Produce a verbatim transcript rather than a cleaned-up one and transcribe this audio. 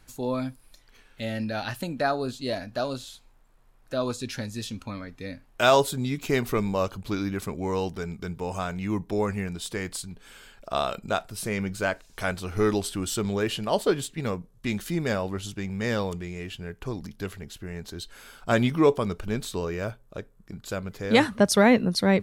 before, and uh, I think that was yeah that was that was the transition point right there. Allison, you came from a completely different world than than Bohan. You were born here in the States, and uh, not the same exact kinds of hurdles to assimilation. Also, just you know, being female versus being male and being Asian are totally different experiences. Uh, and you grew up on the peninsula, yeah, like in San Mateo. Yeah, that's right. That's right.